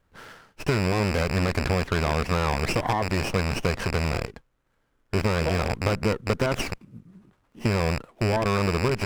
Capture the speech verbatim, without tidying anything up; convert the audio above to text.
student loan debt, and you're making twenty-three dollars an hour. So obviously mistakes have been made. There's not, you know, but, but that's, you know, water under the bridge.